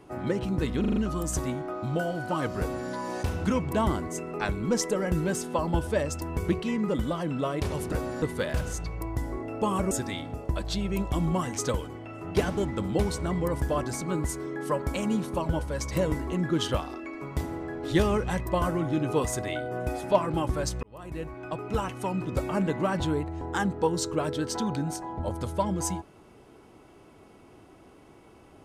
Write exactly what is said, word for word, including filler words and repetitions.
making the university more vibrant. Group dance and Mister and Miss Farmer Fest became the limelight of the, the fest. Parur City, achieving a milestone, gathered the most number of participants from any Farmer Fest held in Gujarat. Here at Parur University, Farmer Fest provided a platform to the undergraduate and postgraduate students of the pharmacy